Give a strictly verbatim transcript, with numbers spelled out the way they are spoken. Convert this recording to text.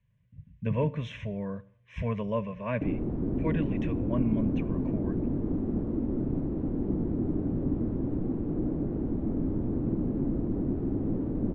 The vocals for For the Love of Ivy reportedly took one month to record.